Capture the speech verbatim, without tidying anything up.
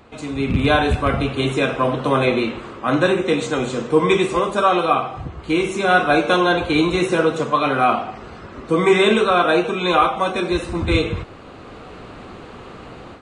BRS party KCR ప్రభుత్వం అనేది అందరికీ తెలిసిన విషయం. తొమ్మిది సంవత్సరాలుగా కేసీఆర్ రైతాంగానికి ఏం చేశాడో చెప్పగలడా? తొమ్మిదేళ్లుగా రైతుల్ని ఆత్మహత్యలు చేసుకుంటే